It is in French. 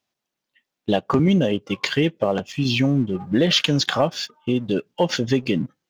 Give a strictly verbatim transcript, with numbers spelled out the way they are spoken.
La commune a été créée par la fusion de Bleskensgraaf et de Hofwegen.